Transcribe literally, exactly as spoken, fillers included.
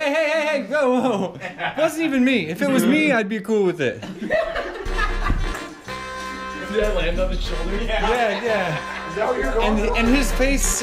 Hey, hey, hey, hey, whoa, whoa. It wasn't even me. If it was me, I'd be cool with it. Did I land on his shoulder? Yeah, yeah. yeah. Is that what you're going and, and his face